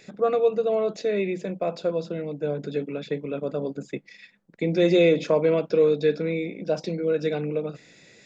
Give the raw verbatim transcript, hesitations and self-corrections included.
পুরানো বলতে তোমার হচ্ছে এই রিসেন্ট পাঁচ ছয় বছরের মধ্যে হয়তো যেগুলা সেগুলোর কথা বলতেছি। কিন্তু এই যে সবে মাত্র যে তুমি জাস্টিন বিবরের যে গানগুলোর কথা